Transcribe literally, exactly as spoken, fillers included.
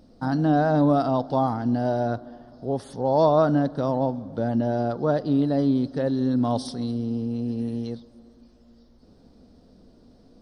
وأطعنا غفرانك ربنا وإليك المصير.